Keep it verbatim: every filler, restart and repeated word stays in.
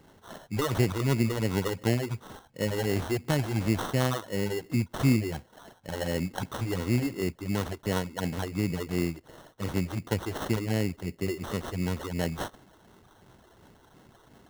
Bon, j'ai vraiment du mal à vous répondre. Euh, j'ai pas jugé ça euh, utile, euh, a priori, et puis moi j'étais embrayé dans, dans une vie professionnelle qui était essentiellement journaliste.